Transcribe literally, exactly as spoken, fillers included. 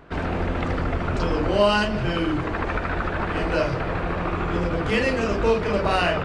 To the one who, in the, in the beginning of the book of the Bible,